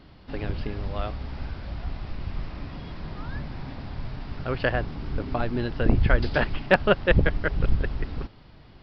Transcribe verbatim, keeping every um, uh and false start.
Thing I've seen in a while. I wish I had the five minutes that he tried to back out of there.